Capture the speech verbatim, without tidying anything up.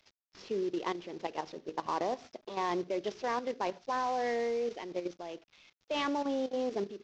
to the entrance, I guess, would be the hottest. And they're just surrounded by flowers, and there's like families and people